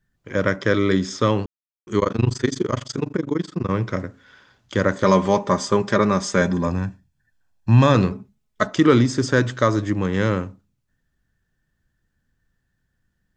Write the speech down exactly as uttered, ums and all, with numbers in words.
Era aquela eleição. Eu, eu não sei se. Eu acho que você não pegou isso, não, hein, cara? Que era aquela votação que era na cédula, né? Mano, aquilo ali, você saia de casa de manhã.